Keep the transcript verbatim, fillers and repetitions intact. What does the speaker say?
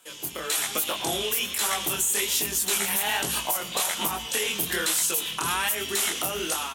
But the only conversations we have are about my figure, so I realize